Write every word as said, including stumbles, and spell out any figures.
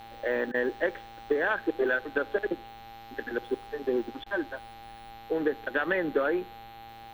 en el ex peaje de la ruta seis, entre los suplentes de Cruz Alta, un destacamento ahí,